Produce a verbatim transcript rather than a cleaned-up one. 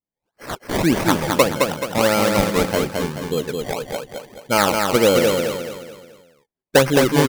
市场断层，当然那我们开始开始做这个调整。那这个，但是目